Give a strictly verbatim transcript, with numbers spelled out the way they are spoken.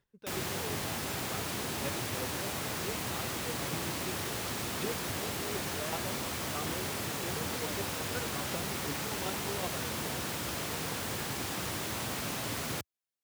તરીકે